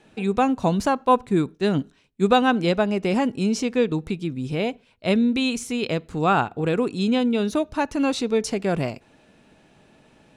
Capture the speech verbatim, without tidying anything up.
유방검사법 교육 등 유방암 예방에 대한 인식을 높이기 위해 엠비씨에프와 올해로 이 년 연속 파트너십을 체결해